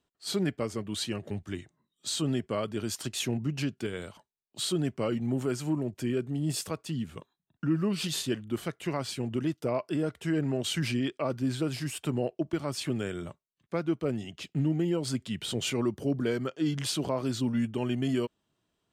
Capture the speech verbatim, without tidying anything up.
Ce n'est pas un dossier incomplet. Ce n'est pas des restrictions budgétaires. Ce n'est pas une mauvaise volonté administrative. Le logiciel de facturation de l'État est actuellement sujet à des ajustements opérationnels. Pas de panique, nos meilleures équipes sont sur le problème et il sera résolu dans les meilleurs